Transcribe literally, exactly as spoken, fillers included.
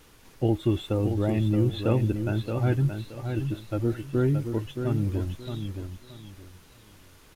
Also sell brand new self-defense items such as pepper spray or stunning guns.